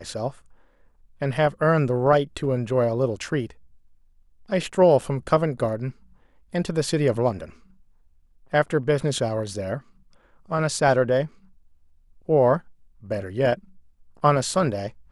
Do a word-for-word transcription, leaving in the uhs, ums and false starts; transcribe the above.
myself, and have earned the right to enjoy a little treat, I stroll from Covent Garden into the City of London, after business hours there, on a Saturday, or, better yet, on a Sunday,